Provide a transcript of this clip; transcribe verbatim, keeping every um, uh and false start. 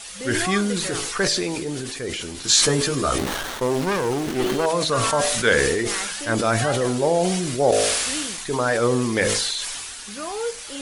refused a pressing invitation to stay to lunch, although it was a hot day and I had a long walk to my own mess.